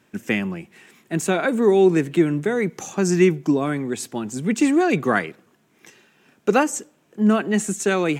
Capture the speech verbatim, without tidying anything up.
and family. And so overall, they've given very positive, glowing responses, which is really great. But that's not necessarily